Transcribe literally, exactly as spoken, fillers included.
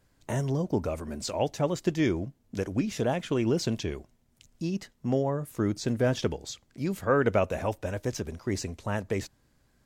and local governments all tell us to do that we should actually listen to. Eat more fruits and vegetables. You've heard about the health benefits of increasing plant-based